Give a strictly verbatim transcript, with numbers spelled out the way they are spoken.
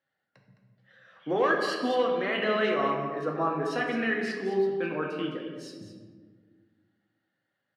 Lord's School of Mandaluyong is among the secondary schools within Ortigas.